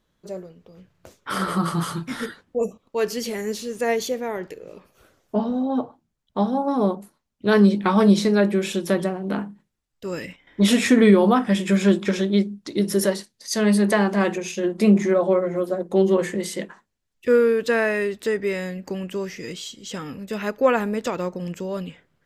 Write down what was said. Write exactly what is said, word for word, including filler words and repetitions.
在伦敦。我我之前是在谢菲尔德。哦哦，那你然后你现在就是在加拿大，对。你是去旅游吗？还是就是就是一一直在相当于是加拿大就是定居了，或者说在工作学习啊？就是在这边工作学习，想就还过来还没找到工作呢。